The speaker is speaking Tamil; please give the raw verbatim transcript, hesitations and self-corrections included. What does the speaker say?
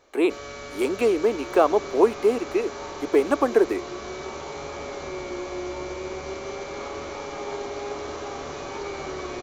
ட்ரெயின் எங்கேயுமே நிக்காம போயிட்டே இருக்கு. இப்ப என்ன பண்றது?